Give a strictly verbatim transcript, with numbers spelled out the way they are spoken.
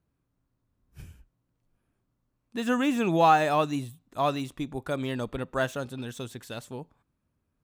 There's a reason why all these all these people come here and open up restaurants and they're so successful.